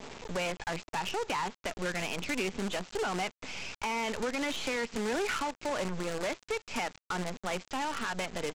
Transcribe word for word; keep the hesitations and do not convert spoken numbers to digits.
with our special guest that we're going to introduce in just a moment. And we're going to share some really helpful and realistic tips on this lifestyle habit that is